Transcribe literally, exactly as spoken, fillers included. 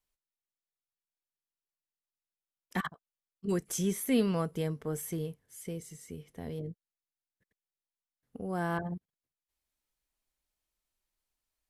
Ah, muchísimo tiempo, sí. Sí, sí, sí, está bien. Wow.